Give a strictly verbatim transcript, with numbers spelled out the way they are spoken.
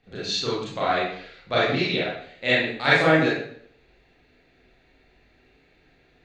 been stoked by by the media. And I find that